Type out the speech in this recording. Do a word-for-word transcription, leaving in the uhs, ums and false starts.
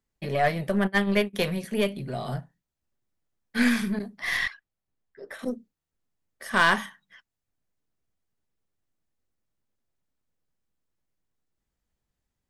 อีกแล้วยังต้องมานั่งเล่นเกมให้เครียดอีกเหรอก็คือค่ะ